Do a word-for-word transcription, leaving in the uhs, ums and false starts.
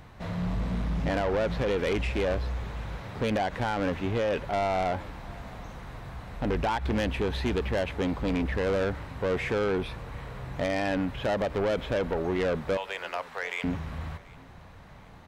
and our website is H C S clean dot com, and if you hit uh, under documents, you'll see the trash bin cleaning trailer brochures. And sorry about the website, but we are building and upgrading